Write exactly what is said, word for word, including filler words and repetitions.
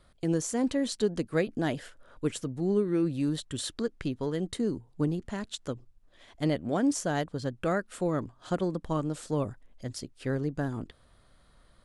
In the center stood the great knife, which the Boolooroo used to split people in two when he patched them, and at one side was a dark form huddled upon the floor and securely bound.